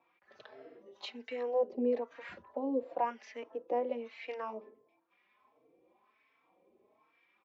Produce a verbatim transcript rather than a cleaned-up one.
чемпионат мира по футболу франция италия финал